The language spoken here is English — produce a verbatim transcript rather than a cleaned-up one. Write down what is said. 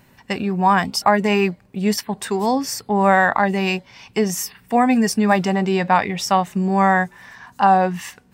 that you want? Are they useful tools, or are they, is forming this new identity about yourself more of